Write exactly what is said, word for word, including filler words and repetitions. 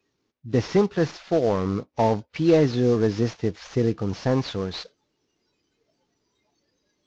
The simplest form of piezoresistive silicon sensors